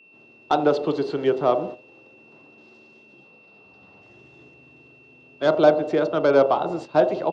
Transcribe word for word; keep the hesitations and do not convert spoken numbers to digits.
anders positioniert haben. Ja, bleibt jetzt hier erstmal bei der Basis, halte ich auch